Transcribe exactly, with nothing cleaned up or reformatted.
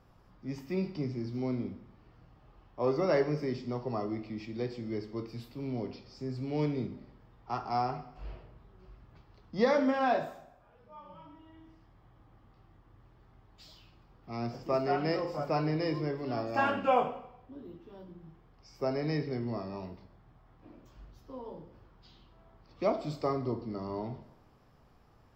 He's thinking since morning. I was gonna even say he should not come and wake you, he should let you rest, but it's too much. Since morning. Uh-uh. Yeah, miss. And Sister Nene, Sister Nene is not even around. Stand up! Sister Nene is not even around. Stop. You have to stand up now.